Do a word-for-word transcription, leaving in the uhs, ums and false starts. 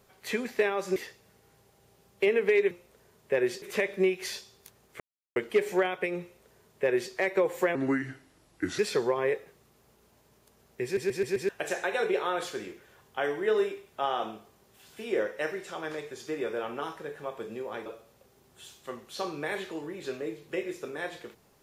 two thousand innovative, that is techniques for gift wrapping, that is eco-friendly. Is this a riot? Is this, is this, is this? I, I gotta be honest with you. I really um, fear every time I make this video that I'm not gonna come up with new ideas. From some magical reason, maybe, maybe it's the magic of